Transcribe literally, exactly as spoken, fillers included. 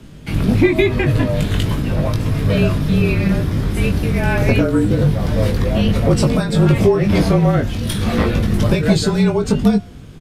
Thank you. Thank you, guys. What's the plans for the fourth? Thank you so much. Thank you, Selena. What's the plan?